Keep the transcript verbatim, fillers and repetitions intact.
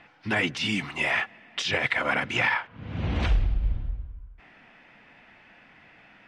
Найди мне Джека Воробья.